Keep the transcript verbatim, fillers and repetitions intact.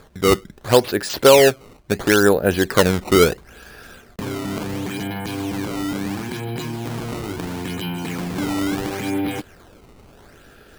that helps expel material as you're cutting through it.